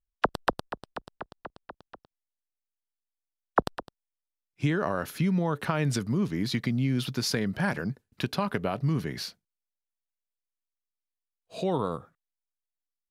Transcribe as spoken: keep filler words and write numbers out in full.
Here are a few more kinds of movies you can use with the same pattern to talk about movies. Horror.